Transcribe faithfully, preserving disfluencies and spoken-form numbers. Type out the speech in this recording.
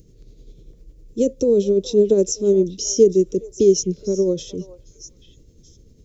Я тоже очень рад с вами беседой, это песнь хороший.